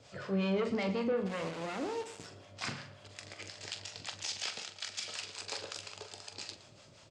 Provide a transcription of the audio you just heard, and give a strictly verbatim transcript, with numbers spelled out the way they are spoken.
with maybe the red ones.